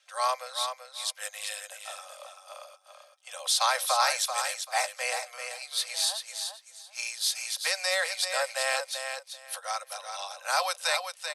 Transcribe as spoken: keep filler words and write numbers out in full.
dramas. dramas. He's been in, uh, uh, you know, sci-fi. He's been in Batman movies. He's he's he's he's been there. He's done that. Forgot about a lot. And I would think